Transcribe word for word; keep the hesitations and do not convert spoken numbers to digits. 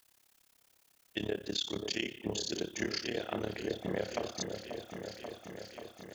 In der Diskothek musste der Türsteher Annegret mehrfach, mehrfach, mehrfach, mehrfach, mehrfach